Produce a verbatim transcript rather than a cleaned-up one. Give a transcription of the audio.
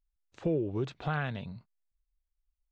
Forward planning.